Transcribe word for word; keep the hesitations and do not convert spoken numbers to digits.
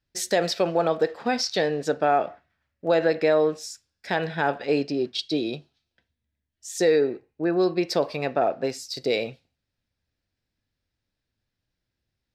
stems from one of the questions about whether girls can have A D H D. So we will be talking about this today.